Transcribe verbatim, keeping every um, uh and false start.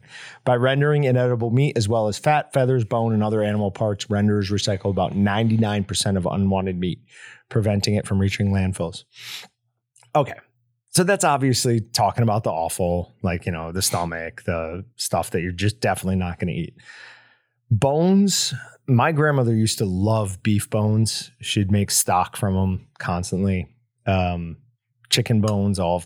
By rendering inedible meat as well as fat, feathers, bone, and other animal parts, renderers recycle about ninety-nine percent of unwanted meat, preventing it from reaching landfills. Okay. So that's obviously talking about the awful, like, you know, the stomach, the stuff that you're just definitely not going to eat. Bones. My grandmother used to love beef bones. She'd make stock from them constantly. Um, chicken bones, all